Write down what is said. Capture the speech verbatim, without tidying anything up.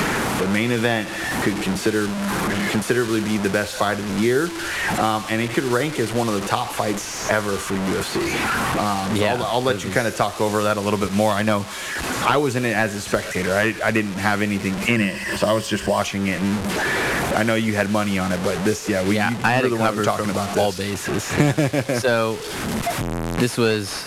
The main event could consider considerably be the best fight of the year, um, and it could rank as one of the top fights ever for U F C. Um, yeah, so I'll, I'll let you kind of talk over that a little bit more. I know I was in it as a spectator. I, I didn't have anything in it, so I was just watching it, and I know you had money on it, but this, yeah, we yeah, you I had it covered from about all bases. So this was